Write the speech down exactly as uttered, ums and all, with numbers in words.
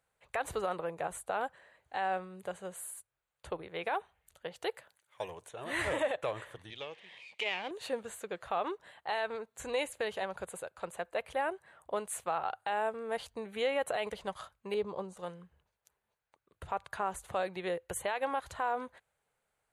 ganz besonderen Gast da. Ähm, das ist Tobi Vega, richtig? Hallo zusammen, ja, danke für die Einladung. Gern, schön bist du gekommen. Ähm, zunächst will ich einmal kurz das Konzept erklären. Und zwar ähm, möchten wir jetzt eigentlich noch neben unseren Podcast-Folgen, die wir bisher gemacht haben,